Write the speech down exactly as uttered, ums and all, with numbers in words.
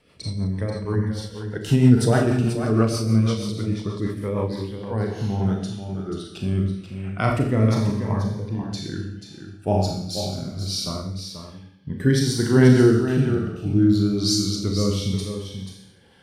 And then God brings a king that's like the king of the rest of the nations, but he quickly fell. So there's a quiet moment that there's a king after God's own heart that he too falls in sin. His son increases the grandeur, loses his devotion